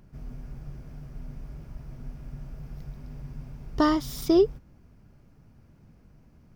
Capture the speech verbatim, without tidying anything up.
Passer.